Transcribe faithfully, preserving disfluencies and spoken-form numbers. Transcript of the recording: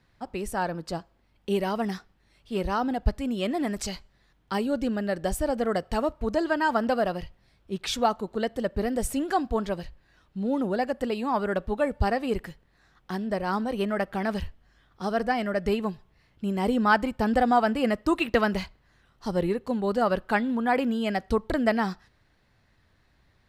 பேச ஆரம்பிச்சா. ஏ ராவணா, ஏ ராமனை பத்தி நீ என்ன நினைச்ச? அயோத்தி மன்னர் தசரதரோட தவ புதல்வனா வந்தவர் அவர். இக்ஷ்வாக்கு குலத்துல பிறந்த சிங்கம் போன்றவர். மூணு உலகத்திலையும் அவரோட புகழ் பரவி இருக்கு. அந்த ராமர் என்னோட கணவர். அவர்தான் என்னோட தெய்வம். நீ நரி மாதிரி தந்திரமா வந்து என்னை தூக்கிக்கிட்டு வந்த. அவர் இருக்கும்போது அவர் கண் முன்னாடி நீ என்னை தொட்டிருந்தனா